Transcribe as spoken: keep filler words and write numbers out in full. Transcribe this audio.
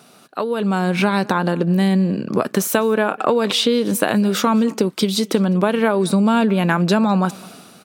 أول ما رجعت على لبنان وقت الثورة أول شيء سألني شو عملت وكيف جيت من برا وزمال يعني عم جمعوا